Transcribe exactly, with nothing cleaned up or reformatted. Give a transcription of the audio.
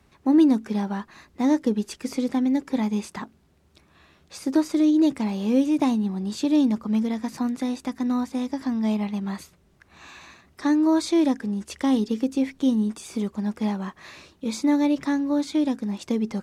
もみの蔵は長く備蓄するための蔵でした。出土する稲から弥生時代にもに種類の米蔵が存在した可能性が考えられます。環合集落に近い入り口付近に位置するこの蔵は、吉野ヶ里環合集落の人々が